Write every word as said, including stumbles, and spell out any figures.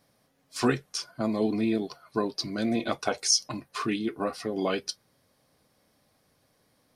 Frith and O'Neill wrote many attacks on pre-Raphaelite.